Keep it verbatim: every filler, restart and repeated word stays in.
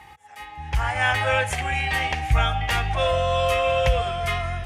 I have heard screaming from the pole.